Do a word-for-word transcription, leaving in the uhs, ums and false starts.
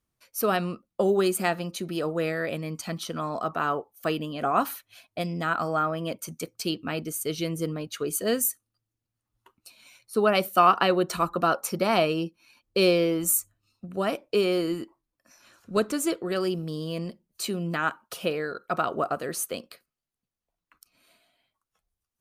So I'm always having to be aware and intentional about fighting it off and not allowing it to dictate my decisions and my choices. So what I thought I would talk about today is what is what does it really mean to not care about what others think?